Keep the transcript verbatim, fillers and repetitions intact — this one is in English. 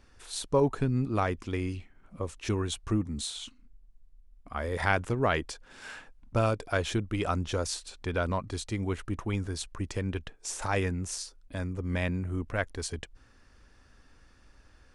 spoken lightly of jurisprudence. I had the right, but I should be unjust did I not distinguish between this pretended science and the men who practice it.